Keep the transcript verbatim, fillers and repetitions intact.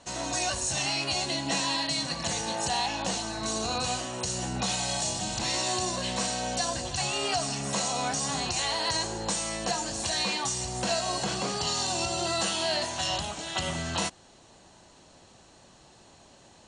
We are singing tonight in the crickets out in the road. Ooh, don't it feel so right? Don't it sound so good?